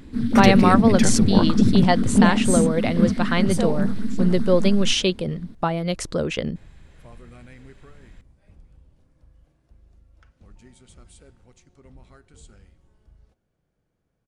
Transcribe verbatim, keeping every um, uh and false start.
By a marvel of speed, he had the sash lowered and was behind the door when the building was shaken by an explosion. Father, in thy name we pray. Lord Jesus, I've said what you put on my heart to say.